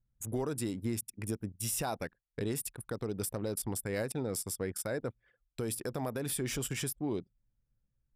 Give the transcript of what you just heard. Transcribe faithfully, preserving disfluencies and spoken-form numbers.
В городе есть где-то десяток рестиков, которые доставляют самостоятельно со своих сайтов. То есть эта модель все еще существует.